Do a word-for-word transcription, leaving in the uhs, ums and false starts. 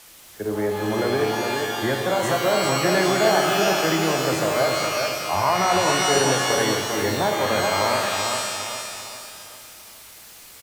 கிருபை என்றும் உள்ளது. எத்தனை சபை முதலை விட அதில் பெருகி வந்த சபை, ஆனாலும் உன் பேரில் குறை இருக்கு. என்ன குறைனா